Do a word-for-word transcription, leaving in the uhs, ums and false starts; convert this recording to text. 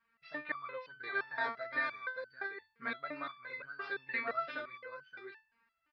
संख्याમાં લોકો ભેગા થયા હતા જ્યારે મેલબર્નમાં મેલબર્ન સન્ડે મોર્નિંગ સર્વિસ